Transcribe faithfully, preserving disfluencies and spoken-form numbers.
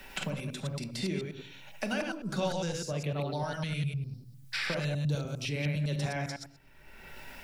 twenty twenty-two. And I wouldn't call this like an alarming trend of jamming attacks.